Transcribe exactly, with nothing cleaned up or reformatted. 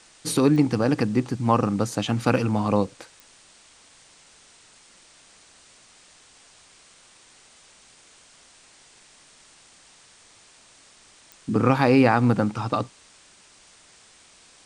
بس قول لي انت بقالك قد ايه بتتمرن بس عشان فرق المهارات؟ بالراحة ايه يا عم، ده انت هتقطع.